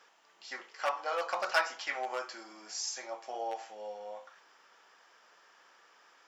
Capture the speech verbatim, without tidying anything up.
he would come a couple times he came over to Singapore for